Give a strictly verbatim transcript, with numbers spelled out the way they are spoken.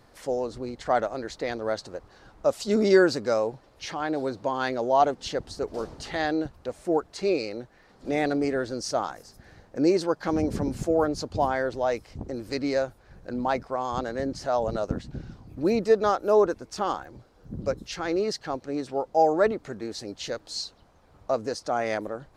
as we try to understand the rest of it. A few years ago, China was buying a lot of chips that were ten to fourteen nanometers in size. And these were coming from foreign suppliers like NVIDIA and Micron and Intel and others. We did not know it at the time, but Chinese companies were already producing chips of this diameter